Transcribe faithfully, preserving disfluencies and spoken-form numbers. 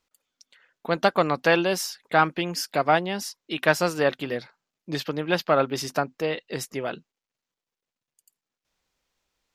Cuenta con hoteles, campings, cabañas y casas de alquiler, disponibles para el visitante estival.